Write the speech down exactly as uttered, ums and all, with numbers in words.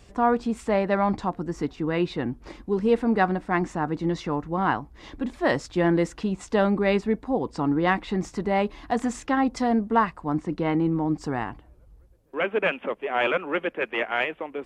Authorities say they're on top of the situation. We'll hear from Governor Frank Savage in a short while. But first, journalist Keith Stonegraves reports on reactions today as the sky turned black once again in Montserrat. Residents of the island riveted their eyes on the